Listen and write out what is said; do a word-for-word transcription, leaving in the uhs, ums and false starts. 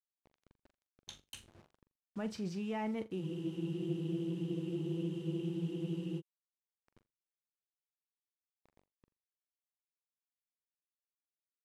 Maciji ya naɗe.